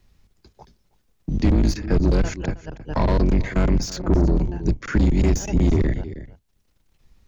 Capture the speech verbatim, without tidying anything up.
Dewes had left Allenham School the previous year.